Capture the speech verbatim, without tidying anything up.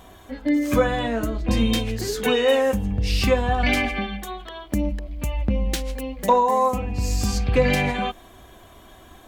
Frailties with shell or scale.